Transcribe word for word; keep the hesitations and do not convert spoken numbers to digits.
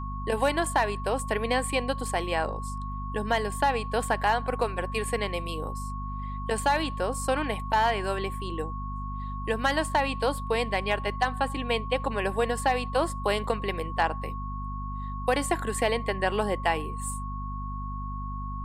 Los buenos hábitos terminan siendo tus aliados. Los malos hábitos acaban por convertirse en enemigos. Los hábitos son una espada de doble filo. Los malos hábitos pueden dañarte tan fácilmente como los buenos hábitos pueden complementarte. Por eso es crucial entender los detalles.